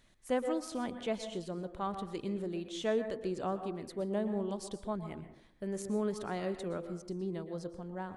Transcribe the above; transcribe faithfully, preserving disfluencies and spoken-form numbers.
Several slight gestures on the part of the invalid showed that these arguments were no more lost upon him than the smallest iota of his demeanour was upon Ralph.